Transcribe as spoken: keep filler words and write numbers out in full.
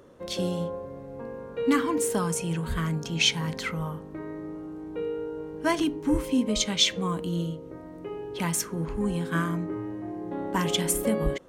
که نهان سازی رو خندیشت را، ولی بوفی به چشمایی که از هوهوی غم برجسته باش.